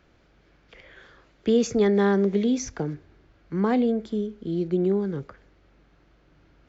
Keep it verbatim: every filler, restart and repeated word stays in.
песня на английском маленький ягненок